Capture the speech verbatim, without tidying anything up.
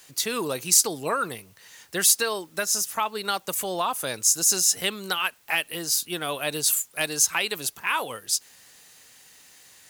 too. Like, he's still learning. There's still, this is probably not the full offense. This is him not at his, you know, at his, at his height of his powers.